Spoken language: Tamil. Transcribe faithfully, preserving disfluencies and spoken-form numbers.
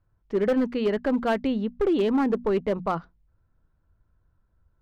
திருடனுக்கு இரக்கம் காட்டி இப்படி ஏமாந்து போயிட்டேன்பா.